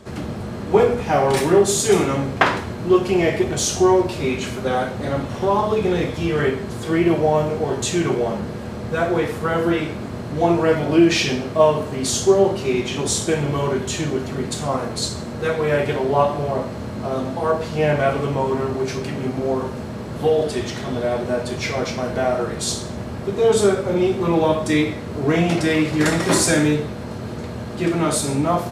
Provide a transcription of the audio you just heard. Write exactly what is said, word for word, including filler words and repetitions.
wind power real soon. I'm looking at getting a squirrel cage for that, and I'm probably going to gear it three to one or two to one. That way, for every one revolution of the squirrel cage, it'll spin the motor two or three times. That way I get a lot more um, R P M out of the motor, which will give me more voltage coming out of that to charge my batteries. But there's a, a neat little update. A rainy day here in Kissimmee, giving us enough